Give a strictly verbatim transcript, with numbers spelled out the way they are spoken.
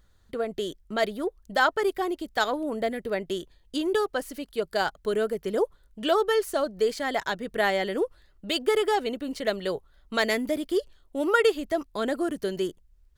టువంటి మరియు దాపరికానికి తావు ఉండనటువంటి Indo Pacific యొక్క పురోగతిలో గ్లోబల్ సౌథ్ దేశాల అభిప్రాయాలను బిగ్గరగా వినిపించడంలో మనందరికీ ఉమ్మడి హితం ఒనగూరుతుంది.